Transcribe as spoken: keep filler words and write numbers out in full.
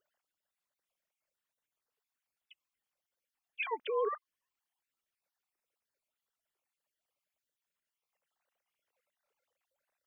Çok doğru.